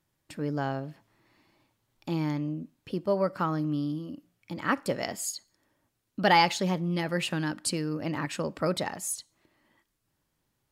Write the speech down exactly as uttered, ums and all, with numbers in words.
we love. And people were calling me an activist, but I actually had never shown up to an actual protest.